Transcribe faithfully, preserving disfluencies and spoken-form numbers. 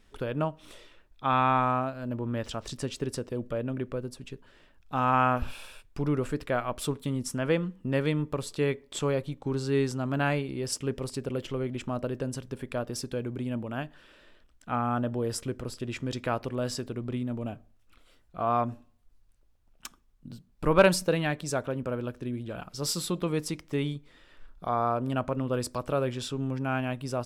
to je jedno, a nebo mi je třeba třicet čtyřicet, je úplně jedno, kdy půjdete cvičit, a půjdu do fitka, absolutně nic nevím, nevím prostě, co, jaký kurzy znamenají, jestli prostě tenhle člověk, když má tady ten certifikát, jestli to je dobrý nebo ne, a nebo jestli prostě, když mi říká tohle, jestli je to dobrý nebo ne. A probereme si tady nějaký základní pravidla, který bych dělal. Zase jsou to věci, které mě napadnou tady z patra, takže jsou možná nějaký